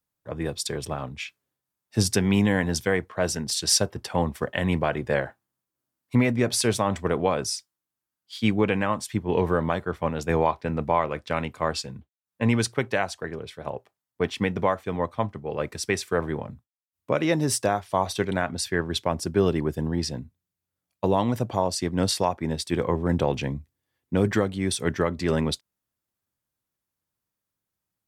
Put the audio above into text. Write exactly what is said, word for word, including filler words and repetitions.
of the upstairs lounge. His demeanor and his very presence just set the tone for anybody there. He made the upstairs lounge what it was. He would announce people over a microphone as they walked in the bar like Johnny Carson, and he was quick to ask regulars for help, which made the bar feel more comfortable, like a space for everyone. Buddy and his staff fostered an atmosphere of responsibility within reason. Along with a policy of no sloppiness due to overindulging, no drug use or drug dealing was